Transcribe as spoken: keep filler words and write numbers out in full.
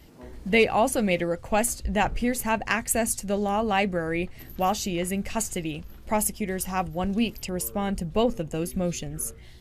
They also made a request that Pierce have access to the law library while she is in custody. Prosecutors have one week to respond to both of those motions.